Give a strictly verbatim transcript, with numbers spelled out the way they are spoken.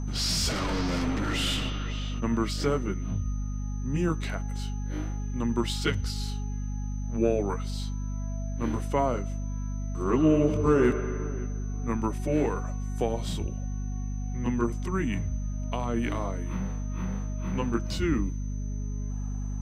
Salamanders. Number seven, meerkat. Number six, walrus. Number five, gorilla with brave. Number four, fossil. Number three, aye aye. Number two,